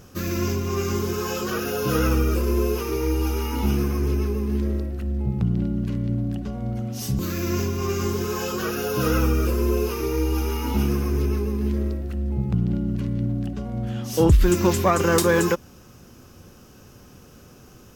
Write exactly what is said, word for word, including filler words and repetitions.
O fil ko farre rendo